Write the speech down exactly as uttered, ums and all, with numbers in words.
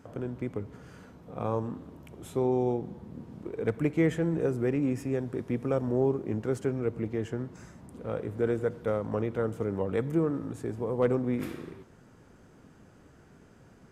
happen in people. Um, so replication is very easy, and people are more interested in replication uh, if there is that uh, money transfer involved. Everyone says, why don't we